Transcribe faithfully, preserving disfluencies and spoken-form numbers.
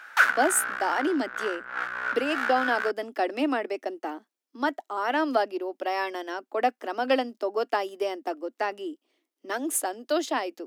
Bus ದಾರಿ ಮಧ್ಯೆ break down ಆಗೋದನ್ ಕಡ್ಮೆ ಮಾಡ್ಬೇಕಂತ ಮತ್ ಆರಾಮ್ವಾಗಿರೋ ಪ್ರಯಾಣನ ಕೊಡಕ್ ಕ್ರಮಗಳನ್ ತಗೋತಾ ಇದೆ ಅಂತ ಗೊತ್ತಾಗಿ ನಂಗ್ ಸಂತೋಷ ಆಯ್ತು.